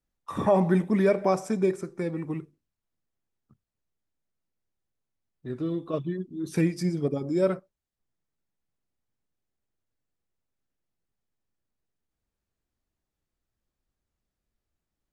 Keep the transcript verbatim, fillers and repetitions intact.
हाँ बिल्कुल यार, पास से देख सकते हैं बिल्कुल। ये तो काफी सही चीज बता दी यार।